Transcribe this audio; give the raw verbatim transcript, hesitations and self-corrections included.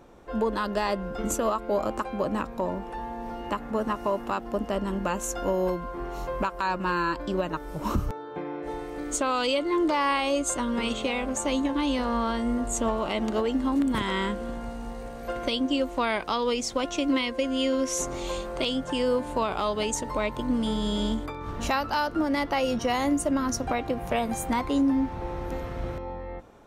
agad. So ako, takbo na ako. Takbo na ako papunta ng bus o baka maiwan ako. So, yan lang guys ang may share ko sa inyo ngayon. So, I'm going home na. Thank you for always watching my videos. Thank you for always supporting me. Shout out muna tayo dyan sa mga supportive friends natin.